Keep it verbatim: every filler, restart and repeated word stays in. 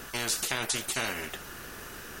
as county code.